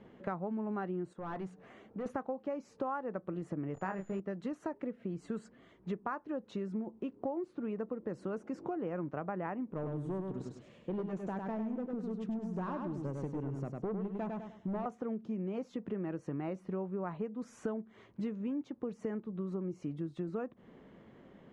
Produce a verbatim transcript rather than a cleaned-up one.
Rômulo Marinho Soares destacou que a história da Polícia Militar é feita de sacrifícios, de patriotismo e construída por pessoas que escolheram trabalhar em prol dos outros. Ele destaca ainda que os últimos dados da segurança pública mostram que neste primeiro semestre houve a redução de vinte por cento dos homicídios. dezoito